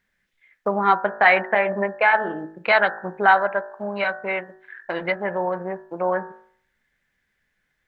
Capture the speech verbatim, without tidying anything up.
तो वहां पर साइड साइड में क्या क्या रखूं, फ्लावर रखूं या फिर जैसे रोज रोज।